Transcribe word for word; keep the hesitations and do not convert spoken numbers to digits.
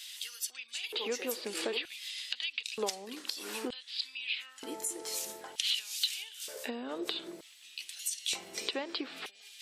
pupils in such long. Let's measure thirty and twenty-four.